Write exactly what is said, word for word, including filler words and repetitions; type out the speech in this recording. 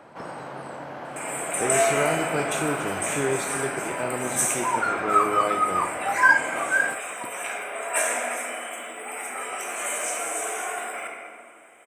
They were surrounded by children, curious to look at the animals and people that were arriving.